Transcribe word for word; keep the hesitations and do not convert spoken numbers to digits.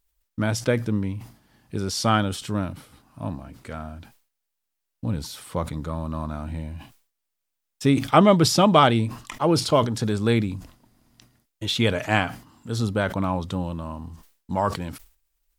Mastectomy is a sign of strength. Oh my God. What is fucking going on out here? See, I remember somebody, I was talking to this lady and she had an app. This was back when I was doing um, marketing.